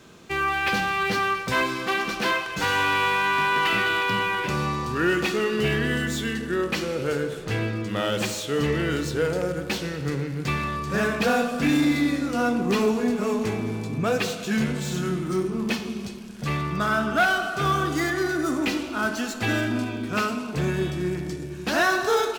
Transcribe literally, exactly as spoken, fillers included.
With the music of life, my soul is out of tune, and I feel I'm growing old much too soon. My love for you, I just couldn't convey, and the